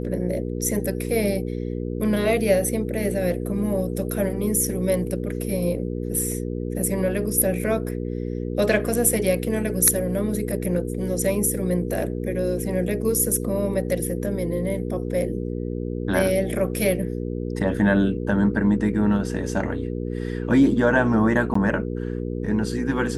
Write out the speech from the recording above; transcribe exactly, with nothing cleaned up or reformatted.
aprender. Siento que uno debería siempre de saber cómo tocar un instrumento porque, pues, o sea, si a uno le gusta el rock, otra cosa sería que no le gustara una música que no, no sea instrumental, pero si no le gusta es como meterse también en el papel Claro. del rockero. Sí, al final también permite que uno se desarrolle. Oye, yo ahora me voy a ir a comer. Eh, no sé si te parece